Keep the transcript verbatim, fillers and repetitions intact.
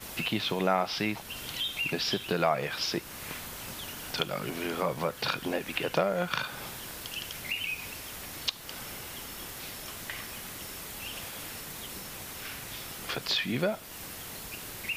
Cliquez sur lancer le site de l'A R C. Cela ouvrira votre navigateur. Faites suivant.